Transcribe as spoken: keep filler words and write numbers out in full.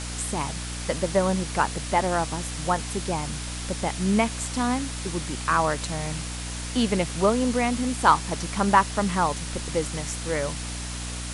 said that the villain had got the better of us once again, but that next time it would be our turn, even if William Brand himself had to come back from hell to put the business through.